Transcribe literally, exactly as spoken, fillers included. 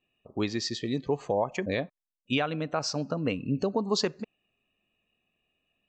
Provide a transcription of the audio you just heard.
O exercício ele entrou forte, né? E a alimentação também. Então, quando você